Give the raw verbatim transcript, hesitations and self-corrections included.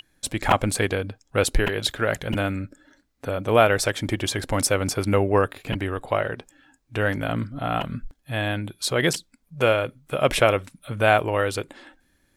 be compensated rest periods, correct? And then the the latter, section two twenty-six point seven, says no work can be required during them. Um, and so I guess the the upshot of, of that, Laura, is that